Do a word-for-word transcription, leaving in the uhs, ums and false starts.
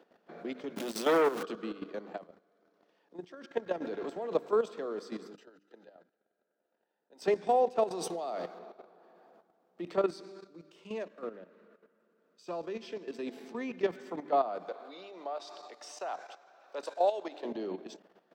We could deserve to be in heaven. And the church condemned it. It was one of the first heresies the church condemned. And Saint Paul tells us why. Because we can't earn it. Salvation is a free gift from God that we must accept. That's all we can do is